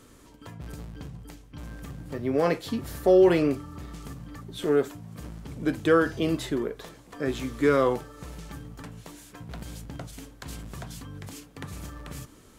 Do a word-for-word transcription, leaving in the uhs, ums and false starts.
And you want to keep folding sort of the dirt into it as you go.